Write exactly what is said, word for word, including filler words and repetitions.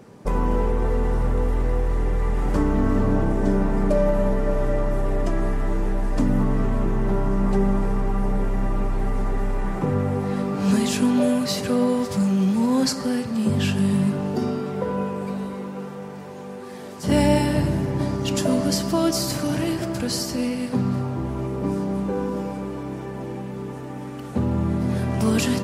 Ми чомусь робимо складнішим те, що Господь створив простим. Боже,